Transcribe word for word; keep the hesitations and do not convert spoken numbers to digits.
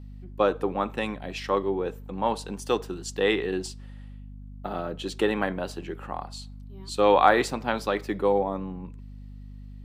But the one thing I struggle with the most, and still to this day, is uh, just getting my message across. Yeah. So I sometimes like to go on